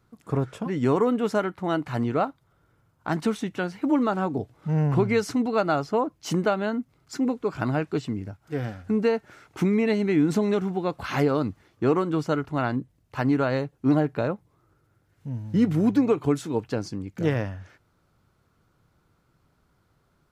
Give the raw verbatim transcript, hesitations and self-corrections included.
그렇죠. 근데 여론조사를 통한 단일화 안철수 입장에서 해볼만 하고 음. 거기에 승부가 나서 진다면 승복도 가능할 것입니다. 그런데 예. 국민의힘의 윤석열 후보가 과연 여론조사를 통한 단일화에 응할까요? 음. 이 모든 걸 걸 수가 없지 않습니까? 예.